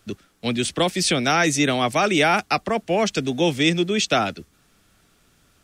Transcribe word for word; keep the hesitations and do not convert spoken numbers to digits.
onde os profissionais irão avaliar a proposta do governo do estado.